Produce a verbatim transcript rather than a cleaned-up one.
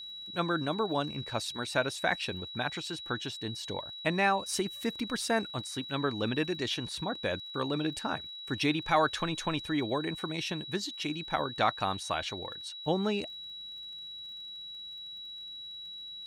number number one in customer satisfaction with mattresses purchased in-store. And now, save fifty percent on Sleep Number limited edition smart beds for a limited time. For J D Power twenty twenty-three award information, visit j d power dot com slash awards. Only